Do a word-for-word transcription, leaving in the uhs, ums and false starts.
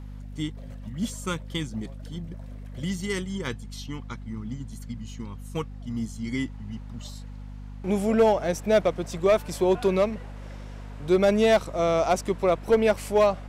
T huit cent quinze mètres cubes, lisière li addiction ak yon li distribution en fonte qui mesurait huit pouces. Nous voulons un SNEP à Petit Goâve qui soit autonome, de manière euh, à ce que pour la première fois,